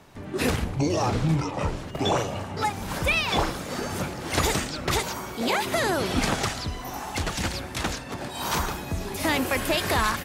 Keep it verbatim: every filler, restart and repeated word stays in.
Let's dance! Yahoo! Time for takeoff.